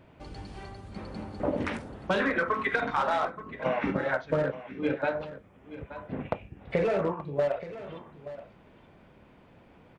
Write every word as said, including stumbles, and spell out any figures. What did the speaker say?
Pallvi, dapat kita kalah, kita banyak aspek, itu ya kan, itu ya kan. Kita room dua, kita room dua.